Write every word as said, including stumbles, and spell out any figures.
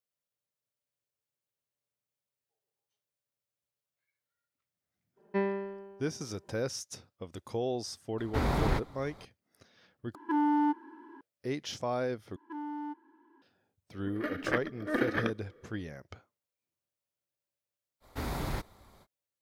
This is a test of the Coles forty-one foot lip mic. H five through a Triton Fithead preamp.